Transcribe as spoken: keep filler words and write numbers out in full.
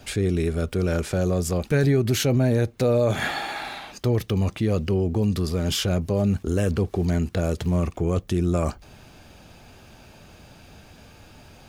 fél évet ölel fel az a periódus, amelyet a Tortoma kiadó gondozásában ledokumentált Markó Attila.